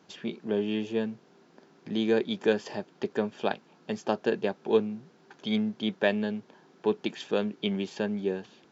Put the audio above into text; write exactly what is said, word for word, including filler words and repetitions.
legislation legal eagles have taken flight and started their own independent boutique firms in recent years